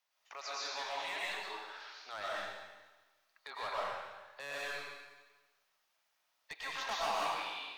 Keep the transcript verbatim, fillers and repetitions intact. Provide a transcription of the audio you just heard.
para o seu desenvolvimento, não é? Agora, um, aquilo que estava ali